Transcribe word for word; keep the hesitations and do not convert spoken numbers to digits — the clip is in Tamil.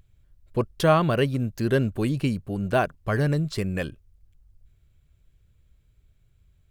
பொற்றா மரையின் திறன்பொய்கை பூந்தார் பழனஞ் சென்னல்